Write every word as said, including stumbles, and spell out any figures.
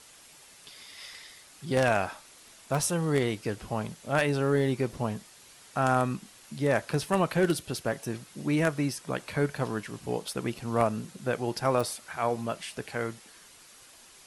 Yeah, that's a really good point. That is a really good point. Um, yeah, because from a coder's perspective, we have these like code coverage reports that we can run that will tell us how much the code